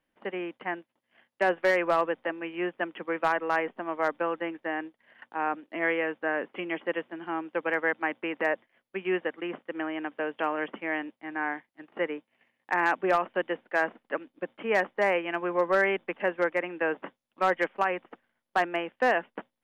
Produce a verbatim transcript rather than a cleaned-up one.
city tends does very well with them. We use them to revitalize some of our buildings and um, areas, uh, senior citizen homes or whatever it might be, that we use at least a million of those dollars here in, in our in city. Uh, we also discussed um, with T S A, you know, we were worried because we were getting those larger flights by May fifth